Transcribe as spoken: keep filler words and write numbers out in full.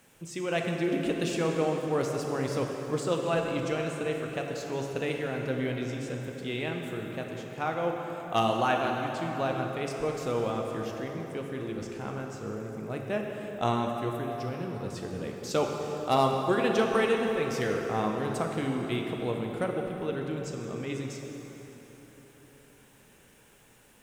and see what I can do to get the show going for us this morning. So we're so glad that you joined us today for Catholic Schools Today here on W N D Z seven fifty A M for Catholic Chicago, uh, live on YouTube, live on Facebook. So uh, if you're streaming, feel free to leave us comments or anything like that. Uh, feel free to join in with us here today. So um, we're going to jump right into things here. Um, we're going to talk to a couple of incredible people that are doing some amazing